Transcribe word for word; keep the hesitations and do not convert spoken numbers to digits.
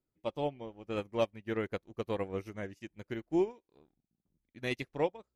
Потом вот этот главный герой, у которого жена висит на крюку, и на этих пробах